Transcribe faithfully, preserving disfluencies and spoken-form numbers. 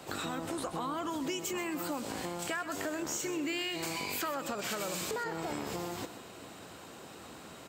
Karpuz ağır olduğu için en son. Gel bakalım şimdi salatalık alalım.